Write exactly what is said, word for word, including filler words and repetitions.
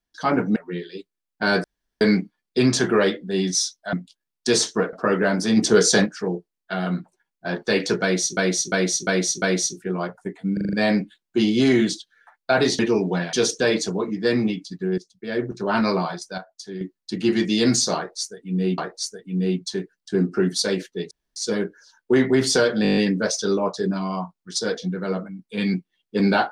kind of really uh, and integrate these um, disparate programs into a central um, uh, database, base, base, base, base, if you like, that can then be used. That is middleware, just data. What you then need to do is to be able to analyze that to, to give you the insights that you need, that you need to, to improve safety. So we, we've certainly invested a lot in our research and development in, in that